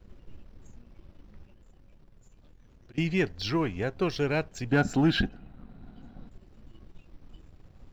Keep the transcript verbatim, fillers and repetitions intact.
Привет, Джой, я тоже рад тебя слышать.